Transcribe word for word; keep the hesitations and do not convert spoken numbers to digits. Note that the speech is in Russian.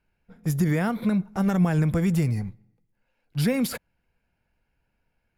с девиантным анормальным поведением. Джеймс